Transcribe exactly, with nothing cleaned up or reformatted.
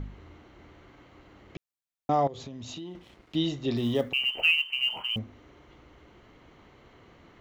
Наус эм си пиздили, я